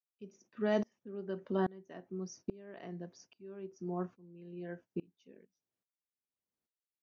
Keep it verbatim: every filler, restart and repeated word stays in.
It spreads through the planet's atmosphere and obscures its more familiar features.